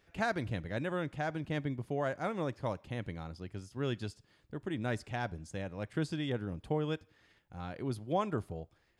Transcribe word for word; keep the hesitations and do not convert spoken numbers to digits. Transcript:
Cabin camping. I'd never done cabin camping before. I, I don't even like to call it camping, honestly, because it's really just, they're pretty nice cabins. They had electricity, you had your own toilet. Uh, it was wonderful.